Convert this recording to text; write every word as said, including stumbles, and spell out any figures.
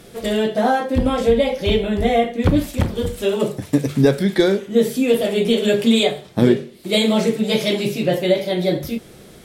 Tout mange les crèmes, n'est plus que le sucre dessous. Il n'y a plus que... Le sucre, ça veut dire le clear. Ah oui. Il allait manger plus de les crèmes dessus parce que les crèmes viennent dessus.